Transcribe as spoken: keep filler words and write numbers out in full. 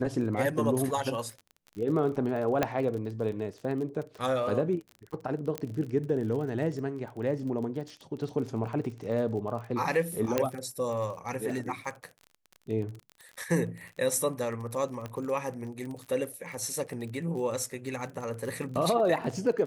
الناس اللي يا معاك اما ما كلهم تطلعش كده، اصلا. يا اما انت م- ولا حاجه بالنسبه للناس، فاهم انت؟ اه فده اه بي- بيحط عليك ضغط كبير جدا، اللي هو انا لازم انجح ولازم، ولو ما نجحتش تدخل تدخل في مرحله اكتئاب ومراحل عارف اللي عارف هو يا اسطى، عارف ايه اللي يعني يضحك؟ ايه. يا اسطى انت لما تقعد مع كل واحد من جيل مختلف يحسسك ان الجيل هو اذكى جيل عدى على تاريخ اه البشريه. يحسسك